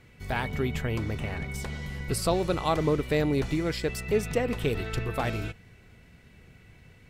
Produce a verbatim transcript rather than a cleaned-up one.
factory-trained mechanics. The Sullivan Automotive family of dealerships is dedicated to providing